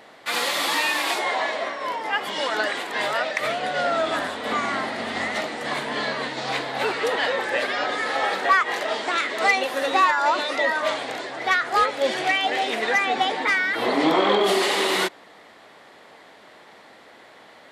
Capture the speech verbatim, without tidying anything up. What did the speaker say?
That was really, really fast.